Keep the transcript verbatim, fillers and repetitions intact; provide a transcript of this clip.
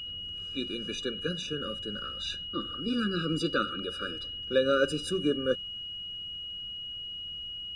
Geht Ihnen bestimmt ganz schön auf den Arsch. Oh, wie lange haben Sie daran gefeilt? Länger, als ich zugeben möchte.